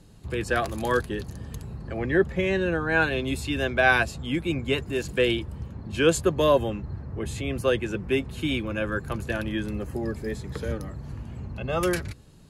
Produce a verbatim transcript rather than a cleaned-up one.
baits out in the market. And when you're panning around and you see them bass, you can get this bait just above them, which seems like is a big key whenever it comes down to using the forward facing sonar. Another